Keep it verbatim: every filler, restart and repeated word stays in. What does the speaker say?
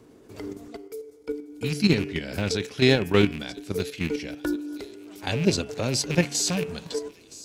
Ethiopia has a clear roadmap for the future, and there's a buzz of excitement.